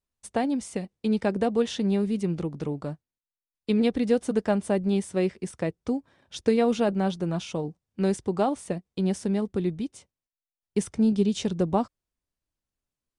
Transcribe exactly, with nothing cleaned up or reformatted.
Станемся и никогда больше не увидим друг друга. И мне придется до конца дней своих искать ту, что я уже однажды нашел, но испугался и не сумел полюбить. Из книги Ричарда Баха